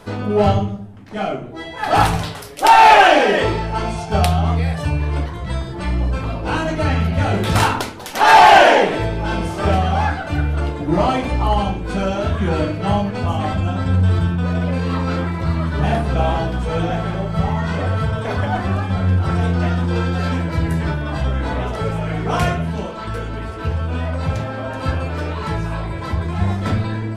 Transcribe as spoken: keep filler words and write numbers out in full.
One, go. Hey! And start. Yes. And again, go. Hey! And start. Right arm turn, your non-partner. Left arm turn, your partner. Right foot.